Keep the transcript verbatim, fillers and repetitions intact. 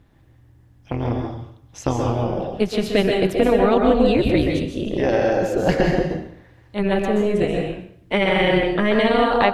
I don't know. So hard. It's just been, it's been a whirlwind year for you, Kiki. Yes. And that's amazing. And I know I've